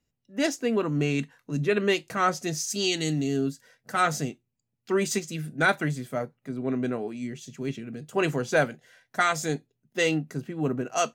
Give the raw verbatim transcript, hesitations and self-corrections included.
This thing would have made legitimate, constant C N N news, constant three sixty, not three sixty-five, because it wouldn't have been a whole year situation. It would have been twenty-four seven, constant thing, because people would have been up